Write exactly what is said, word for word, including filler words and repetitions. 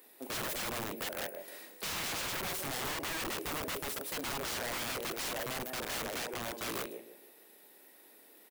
नहीं कर रहे हैं। सबसे बड़ा चाहिए